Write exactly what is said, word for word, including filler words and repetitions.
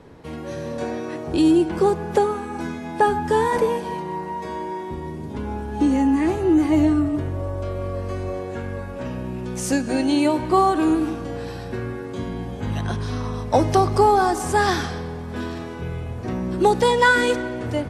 いいことばかり言えないんだよ。すぐに怒る男はさ、モテないって